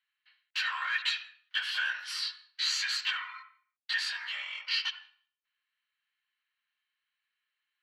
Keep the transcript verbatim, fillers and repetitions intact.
Turret defense system disengaged.